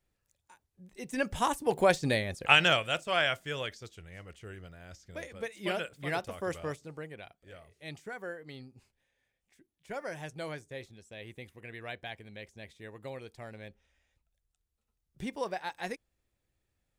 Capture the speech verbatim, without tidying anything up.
It's an impossible question to answer. I know. That's why I feel like such an amateur even asking but, it. But, but you're not, to, you're not the first about. person to bring it up. Yeah. And Trevor, I mean, tr- Trevor has no hesitation to say he thinks we're going to be right back in the mix next year. We're going to the tournament. People have, I, I think